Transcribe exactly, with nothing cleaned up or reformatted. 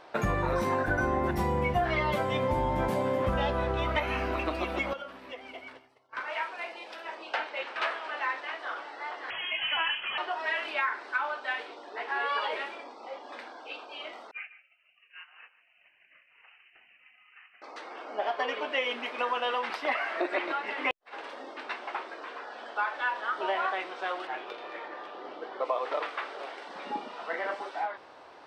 Nakatalikod eh, hindi ko naman alam siya. Baka, no? Wala na tayong masawa na. Trabaho daw. Kapag na punta.